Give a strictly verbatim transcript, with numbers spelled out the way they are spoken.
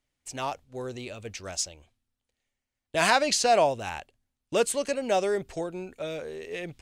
It's not worthy of addressing. Now, having said all that, let's look at another important, uh,